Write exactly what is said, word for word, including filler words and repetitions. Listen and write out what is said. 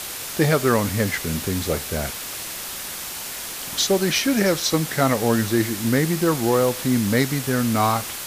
They have their own henchmen and things like that. So they should have some kind of organization. Maybe they're royalty, maybe they're not.